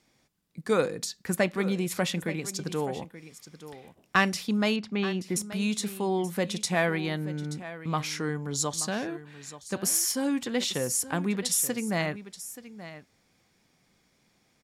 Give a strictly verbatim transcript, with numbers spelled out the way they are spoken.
good because they bring good, you these fresh ingredients to the door. To the door. And he made me and this beautiful me this vegetarian, vegetarian mushroom risotto, mushroom risotto that was so delicious. Was so and we were just sitting there, we were just sitting there